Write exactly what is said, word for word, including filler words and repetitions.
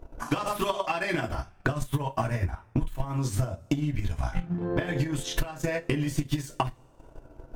Gastro Arena'da. Gastro Arena. Mutfağınızda iyi biri var. Bergius Strasse elli sekiz